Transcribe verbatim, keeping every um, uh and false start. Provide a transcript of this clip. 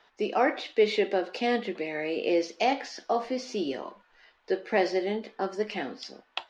The Archbishop of Canterbury is "ex officio" the President of the Council.